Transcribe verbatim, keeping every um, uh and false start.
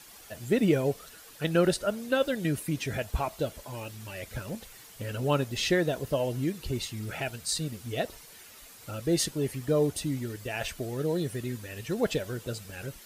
that video, I noticed another new feature had popped up on my account, and I wanted to share that with all of you in case you haven't seen it yet. Uh, basically, if you go to your dashboard or your video manager, whichever, it doesn't matter,